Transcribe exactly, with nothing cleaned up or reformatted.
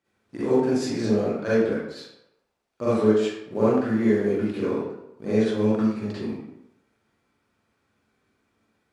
The open season on ibex, of which one per year may be killed, may as well be continued.